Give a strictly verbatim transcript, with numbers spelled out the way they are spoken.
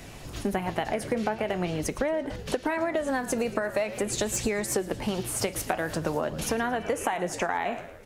Since I have that ice cream bucket, I'm going to use a grid. The primer doesn't have to be perfect, it's just here so the paint sticks better to the wood. So now that this side is dry,